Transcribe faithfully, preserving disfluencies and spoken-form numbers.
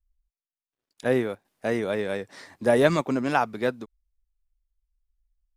ايوه ايوه ايوه ايوه. ده ايام ما كنا بنلعب بجد.